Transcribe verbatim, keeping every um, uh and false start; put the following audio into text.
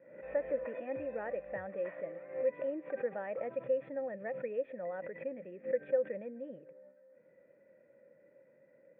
such as the Andy Roddick Foundation, which aims to provide educational and recreational opportunities for children in need.